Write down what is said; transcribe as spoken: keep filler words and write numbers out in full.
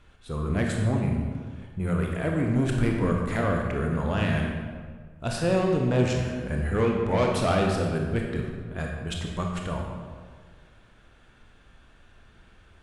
So the next morning, nearly every newspaper character in the land assailed the measure and hurled broadsides of invective at Mister Buckstone.